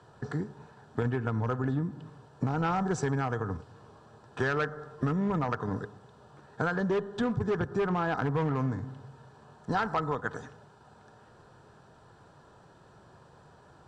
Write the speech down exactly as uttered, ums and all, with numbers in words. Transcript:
വേണ്ടിയുള്ള മുറവിളിയും നാനാവിധ സെമിനാറുകളും കേരളമെങ്ങും നടക്കുന്നത്. എന്നാൽ എൻ്റെ ഏറ്റവും പുതിയ വ്യക്തിപരമായ അനുഭവങ്ങളൊന്ന് ഞാൻ പങ്കുവെക്കട്ടെ.